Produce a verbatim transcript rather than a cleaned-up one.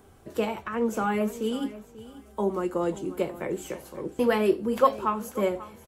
get anxiety, oh my god, you get very stressful. Anyway, we got past it.